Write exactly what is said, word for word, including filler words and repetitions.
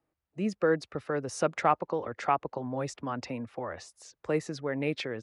These birds prefer the subtropical or tropical moist montane forests, places where nature is